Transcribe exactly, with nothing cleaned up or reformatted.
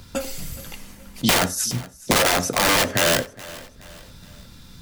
Yes, yes, I love her.